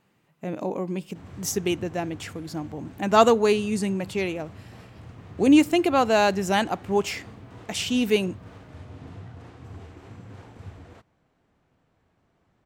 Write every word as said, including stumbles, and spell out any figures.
um, or, or make it dissipate the damage, for example. And the other way, using material. When you think about the design approach, achieving